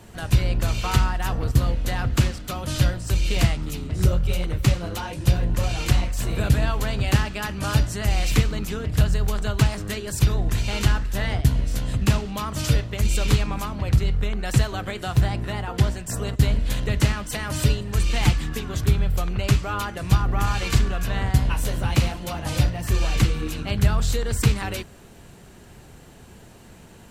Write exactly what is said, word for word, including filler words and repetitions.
A big fight, I was loped out, crisscross shirts of khakis. Looking and feeling like nothing but a maxi. The bell rang and I got my dash. Feeling good cause it was the last day of school and I passed. No mom's tripping, so me and my mom went dipping to celebrate the fact that I wasn't slipping. The downtown scene was packed. People screaming from Nayrod to my rod, they shoot a man. I says I am what I am, that's who I be. And y'all should've seen how they